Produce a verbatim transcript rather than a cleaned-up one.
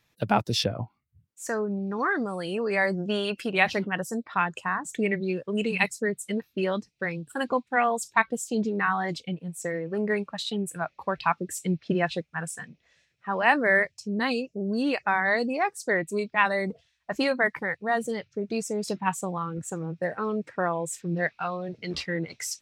about the show. So normally we are the Pediatric Medicine Podcast. We interview leading experts in the field to bring clinical pearls, practice-changing knowledge, and answer lingering questions about core topics in pediatric medicine. However, tonight we are the experts. We've gathered a few of our current resident producers to pass along some of their own pearls from their own intern experience.